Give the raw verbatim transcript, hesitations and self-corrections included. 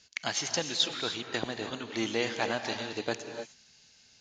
Un système de soufflerie permet de renouveler l'air à l'intérieur des bâtiments.